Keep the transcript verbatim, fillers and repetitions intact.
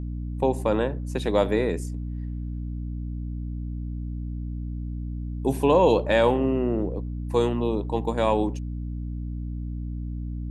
Fofa, né? Você chegou a ver esse? O Flow é um. Foi um do, concorreu ao último